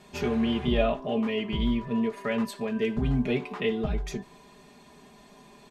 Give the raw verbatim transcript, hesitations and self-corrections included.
social media, or maybe even your friends, when they win big, they like to